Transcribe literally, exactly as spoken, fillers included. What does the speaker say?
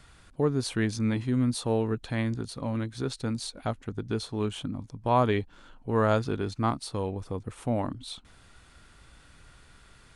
For this reason, the human soul retains its own existence after the dissolution of the body, whereas it is not so with other forms.